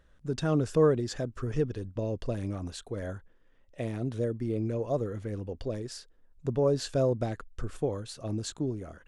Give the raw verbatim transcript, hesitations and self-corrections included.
The town authorities had prohibited ball playing on the square, and, there being no other available place, the boys fell back perforce on the schoolyard.